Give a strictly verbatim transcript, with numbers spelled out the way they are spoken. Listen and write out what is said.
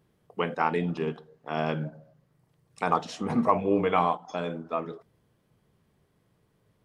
went down injured. Um, and I just remember I'm warming up and I'm just